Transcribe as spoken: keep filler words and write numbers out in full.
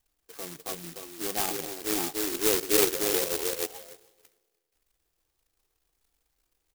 from from Vietnam. Really, really, really, really, really, really.